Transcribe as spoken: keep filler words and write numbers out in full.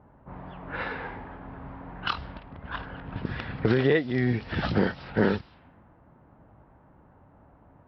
If they get you.